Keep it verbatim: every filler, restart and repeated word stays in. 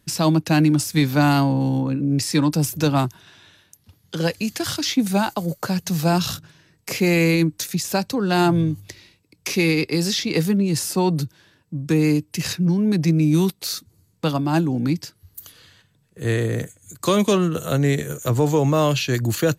משא ומתן עם הסביבה או ניסיונות הסדרה. ראית חשיבה ארוכת טווח כתפיסת עולם, כאיזושהי אבן יסוד בתכנון מדיניות ברמה הלאומית? קודם כל, אני אבוא ואומר שגופי